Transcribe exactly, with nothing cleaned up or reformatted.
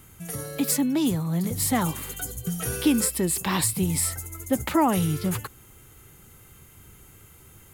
It's a meal in itself. Ginster's pasties, the pride of